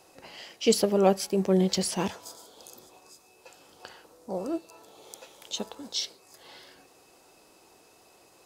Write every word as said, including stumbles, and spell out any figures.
și să vă luați timpul necesar. Bun. Și atunci